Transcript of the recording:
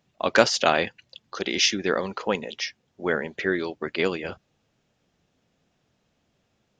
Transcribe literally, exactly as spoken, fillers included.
Augusti could issue their own coinage, wear imperial regalia.